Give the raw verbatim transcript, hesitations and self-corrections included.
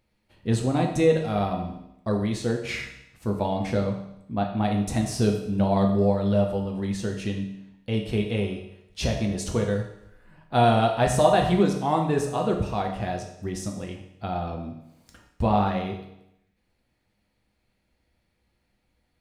is when I did um, a research for Vaughn Show, my, my intensive Nardwuar level of researching, aka checking his Twitter, uh, I saw that he was on this other podcast recently um, by